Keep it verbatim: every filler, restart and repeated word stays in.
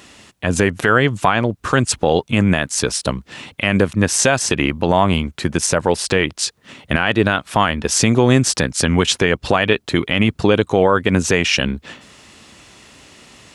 as a very vital principle in that system, and of necessity belonging to the several states, and I did not find a single instance in which they applied it to any political organization.